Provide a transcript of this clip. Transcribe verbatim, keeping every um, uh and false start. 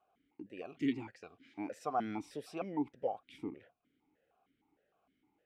del i axeln som är socialt bakfull.